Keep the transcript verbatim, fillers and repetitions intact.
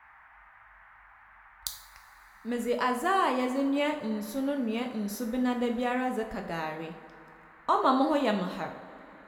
Medze adze a yɛdze noa nsu no noa nsu benada biara dze ka gare. Ɔma mo ho yɛ me har.